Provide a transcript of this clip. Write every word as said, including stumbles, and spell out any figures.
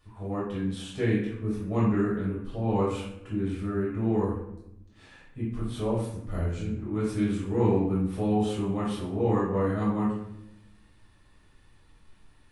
The court in state with wonder and applause to his very door. He puts off the pageant with his robe and falls so much the lower by how much